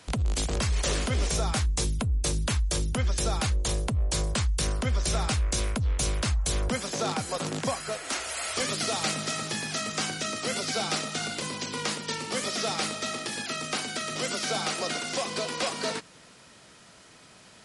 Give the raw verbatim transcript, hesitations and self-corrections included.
Riverside, Riverside, motherfucker, fucker.